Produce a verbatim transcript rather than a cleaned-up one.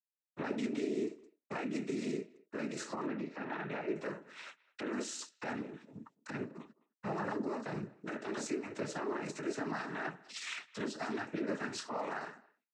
lagi di lagi di lagi sekolah di Kanada itu. Terus kan kan orang gue kan datang ke sini tuh sama istri sama anak. Terus anak juga kan sekolah.